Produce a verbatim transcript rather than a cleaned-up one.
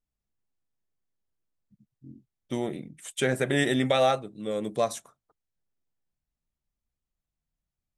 Tu, tu recebe ele, ele embalado no, no plástico.